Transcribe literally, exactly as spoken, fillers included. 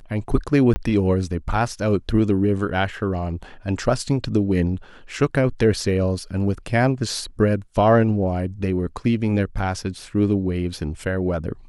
And quickly with the oars they passed out through the river Acheron, and trusting to the wind, shook out their sails, and with canvas spread far and wide, they were cleaving their passage through the waves in fair weather.